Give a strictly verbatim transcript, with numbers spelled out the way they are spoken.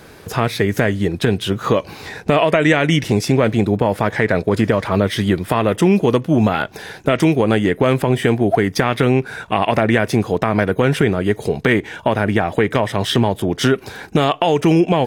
他谁在饮鸩止渴？那澳大利亚力挺新冠病毒爆发开展国际调查呢，是引发了中国的不满。那中国呢也官方宣布会加征啊澳大利亚进口大麦的关税呢，也恐被澳大利亚会告上世贸组织。那澳中贸